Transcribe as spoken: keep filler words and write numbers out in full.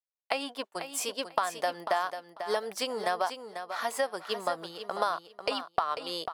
ꯑꯩꯒꯤ ꯄꯨꯟꯁꯤꯒꯤ ꯄꯥꯟꯗꯝꯗ ꯂꯝꯖꯤꯡꯅꯕ ꯊꯥꯖꯕꯒꯤ ꯃꯃꯤ ꯑꯃ ꯑꯩ ꯄꯥꯝꯃꯤ꯫